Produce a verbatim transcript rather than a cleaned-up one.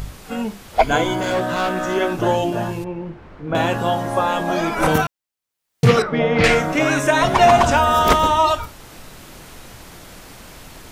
ในแนวทางเที่ยงตรงแม้ท้องฟ้ามืดมนโปรดปีที่แสงเดชา